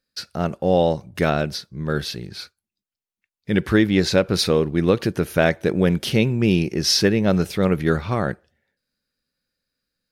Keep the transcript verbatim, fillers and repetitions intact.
on all God's mercies. In a previous episode, we looked at the fact that when King Me is sitting on the throne of your heart,